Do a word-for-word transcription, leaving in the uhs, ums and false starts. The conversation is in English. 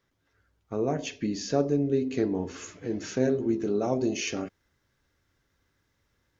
A large piece suddenly came off, and fell with a loud and sharp